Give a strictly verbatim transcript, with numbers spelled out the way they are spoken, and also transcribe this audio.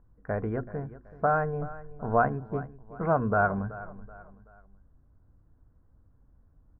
Кареты, сани, ваньки, жандармы.